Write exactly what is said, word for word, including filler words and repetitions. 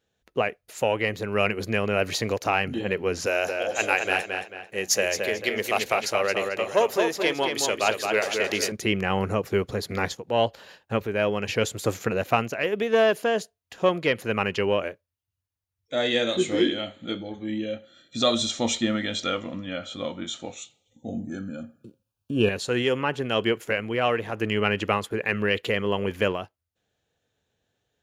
like four games in a row, and it was nil nil every single time, yeah. and it was uh, a nightmare. It's uh, give, give me flashbacks already. already. But hopefully this game won't be so bad, because we're actually a decent team now, and hopefully we'll play some nice football. Hopefully they'll want to show some stuff in front of their fans. It'll be the first home game for the manager, won't it? Uh, yeah, that's right. Yeah, it will be. Yeah, because that was his first game against Everton. Yeah, so that'll be his first home game. Yeah. Yeah, so you imagine they'll be up for it, and we already had the new manager bounce with Emery came along with Villa.